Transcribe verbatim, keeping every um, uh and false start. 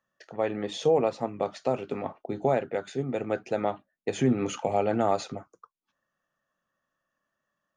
Hetk valmis soolasambaks tarduma, kui koer peaks ümber mõtlema ja sündmuskohale naasma.